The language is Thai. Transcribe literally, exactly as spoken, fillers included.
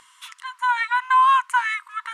จะตายก็นอกใจกู